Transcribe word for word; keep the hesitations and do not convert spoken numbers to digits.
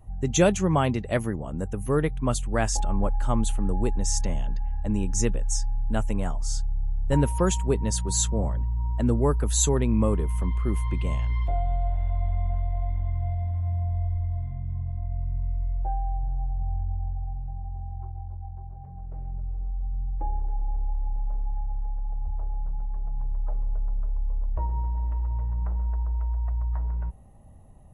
The judge reminded everyone that the verdict must rest on what comes from the witness stand and the exhibits, nothing else. Then the first witness was sworn, and the work of sorting motive from proof began.